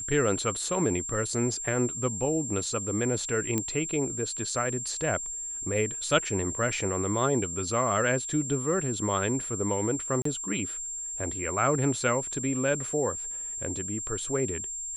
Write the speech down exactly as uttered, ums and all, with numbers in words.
appearance of so many persons and the boldness of the minister in taking this decided step made such an impression on the mind of the Tsar as to divert his mind for the moment from his grief, and he allowed himself to be led forth and to be persuaded.